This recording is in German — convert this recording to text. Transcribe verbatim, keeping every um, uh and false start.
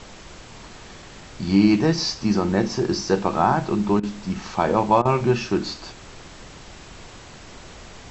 Jedes dieser Netze ist separat und durch die Firewall geschützt.